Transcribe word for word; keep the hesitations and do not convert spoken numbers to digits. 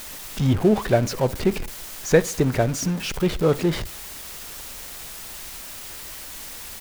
Die Hochglanzoptik setzt dem Ganzen sprichwörtlich